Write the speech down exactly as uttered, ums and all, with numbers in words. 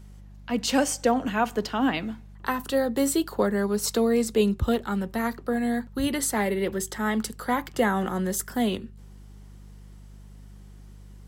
I just don't have the time. After a busy quarter with stories being put on the back burner, we decided it was time to crack down on this claim.